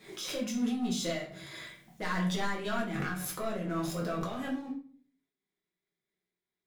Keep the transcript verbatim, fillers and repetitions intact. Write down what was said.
چجوری میشه در جریان افکار ناخودآگاهمون